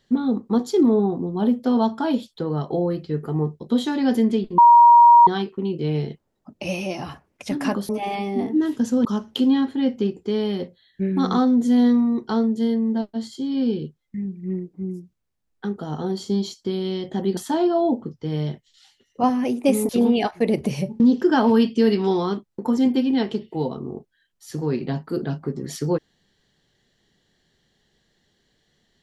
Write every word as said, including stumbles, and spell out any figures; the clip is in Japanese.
まあ、町も、もう割と若い人が多いというか、もうお年寄りが全然いない国で、ええあ、じゃあ勝なんかそう、手。なんかそう、活気にあふれていて、まあ、うん。安全、安全だし、うんうんうん。なんか安心して旅が、野菜が多くて、わあ、いいですね。うん、すごくに溢れて。肉が多いっていうよりも、個人的には結構、あの、すごい楽、楽ですごい